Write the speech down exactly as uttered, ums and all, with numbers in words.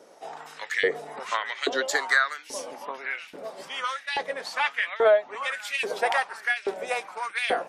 Okay, um, one hundred ten gallons. Steve, I'll be back in a second. All right. When you get a chance, check out this guy's V eight Corvair.